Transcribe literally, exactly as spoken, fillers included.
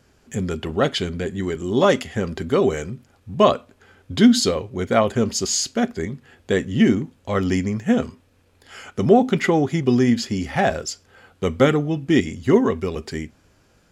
in the direction that you would like him to go in, but do so without him suspecting that you are leading him. The more control he believes he has, the better will be your ability